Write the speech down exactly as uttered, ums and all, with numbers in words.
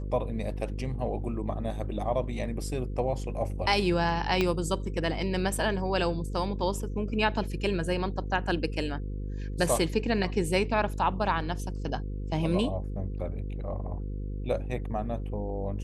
اضطر اني اترجمها واقول له معناها بالعربي، يعني بصير التواصل افضل. ايوه ايوه بالظبط كده، لان مثلا هو لو مستواه متوسط ممكن يعطل في كلمه زي ما انت بتعطل بكلمه، بس صح الفكره انك صح. ازاي تعرف تعبر عن نفسك في ده، اه فاهمني؟ اه فهمت عليك. اه اه لا هيك معناته